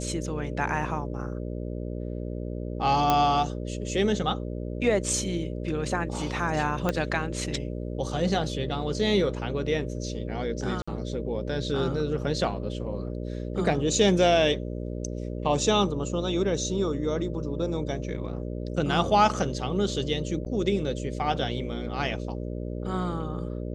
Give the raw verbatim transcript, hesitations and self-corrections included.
器作为你的爱好吗？啊、呃，学学一门什么乐器，比如像吉他呀、哦、或者钢琴。我很想学钢，我之前有弹过电子琴，然后有自己尝试过、嗯、但是那是很小的时候了、嗯、就感觉现在好像怎么说呢，有点心有余而力不足的那种感觉吧，很难花很长的时间去固定的去发展一门爱好。嗯